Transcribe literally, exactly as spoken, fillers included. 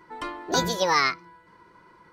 日時は